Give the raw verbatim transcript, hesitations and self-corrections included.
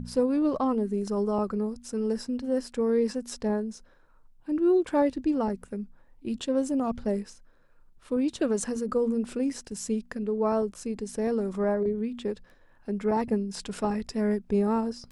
So we will honor these old Argonauts and listen to their story as it stands, and we will try to be like them, each of us in our place, for each of us has a golden fleece to seek and a wild sea to sail over ere we reach it, and dragons to fight ere it be ours.